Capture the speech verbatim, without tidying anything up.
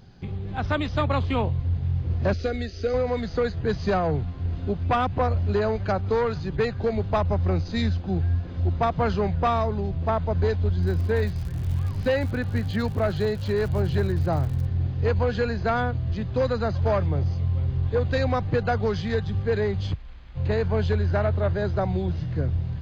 Essa missão para o senhor? Essa missão é uma missão especial. O Papa Leão quatorze, bem como o Papa Francisco, o Papa João Paulo, o Papa Bento dezesseis, sempre pediu para a gente evangelizar. Evangelizar de todas as formas. Eu tenho uma pedagogia diferente, que é evangelizar através da música.